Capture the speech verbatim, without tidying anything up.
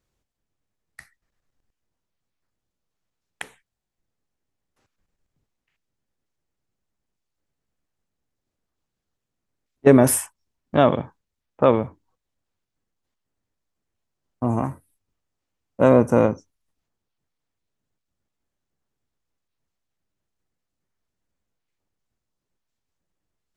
Yemez. Ya tabii. Aha. Evet, evet.